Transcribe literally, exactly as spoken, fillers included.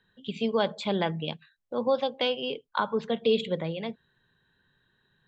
किसी को अच्छा लग गया, तो हो सकता है कि आप उसका टेस्ट बताइए ना।